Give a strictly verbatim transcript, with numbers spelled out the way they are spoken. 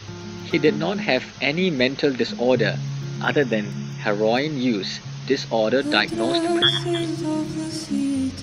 He did not have any mental disorder other than heroin use disorder diagnosed.